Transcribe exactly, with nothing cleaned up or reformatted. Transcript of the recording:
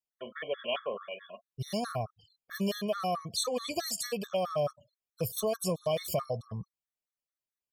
Yeah. And then, um, so when you guys did uh, the Friends of Life album,